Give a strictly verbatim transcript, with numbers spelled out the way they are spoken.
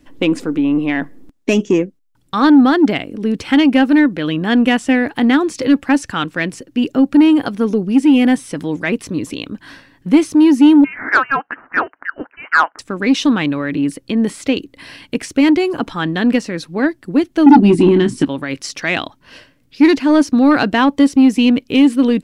Thanks for being here. Thank you. On Monday, Lieutenant Governor Billy Nungesser announced in a press conference the opening of the Louisiana Civil Rights Museum. This museum for racial minorities in the state, expanding upon Nungesser's work with the Louisiana Civil Rights Trail. Here to tell us more about this museum is the Lieutenant